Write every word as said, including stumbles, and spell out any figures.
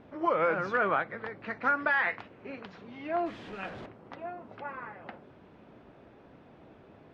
Words? Uh, Roebuck, uh, come back. It's useless. You failed.